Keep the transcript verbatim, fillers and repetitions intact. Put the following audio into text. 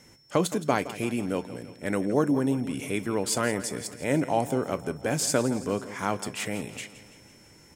Hosted by Katie Milkman, an award-winning behavioral scientist and author of the best-selling book How to Change.